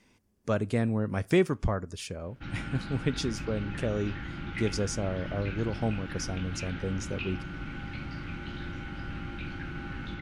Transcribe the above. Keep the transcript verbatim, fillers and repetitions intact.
But again, we're at my favorite part of the show, which is when Kelly gives us our, our little homework assignments on things that we